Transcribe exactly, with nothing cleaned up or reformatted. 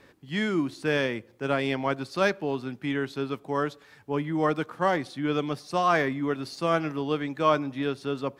you say that I am my disciples. And Peter says, of course, well, you are the Christ, you are the Messiah, you are the Son of the living God. And Jesus says,